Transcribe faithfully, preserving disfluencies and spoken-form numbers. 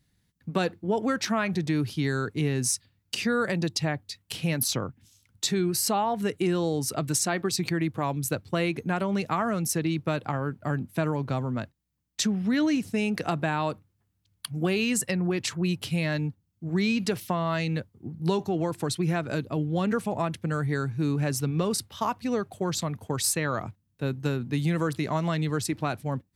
But what we're trying to do here is cure and detect cancer, to solve the ills of the cybersecurity problems that plague not only our own city, but our, our federal government. To really think about ways in which we can redefine local workforce. We have a, a wonderful entrepreneur here who has the most popular course on Coursera, the, the, the university, the online university platform.